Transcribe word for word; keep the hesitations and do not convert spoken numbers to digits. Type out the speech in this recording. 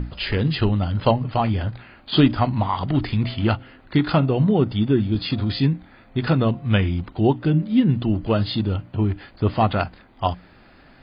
全球南方发言，所以他马不停蹄啊，可以看到莫迪的一个企图心，也看到美国跟印度关系的会的发展啊。